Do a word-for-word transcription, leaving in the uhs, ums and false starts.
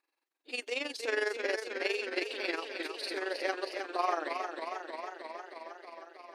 He then served as an aide de camp to Sir Ellen Barry.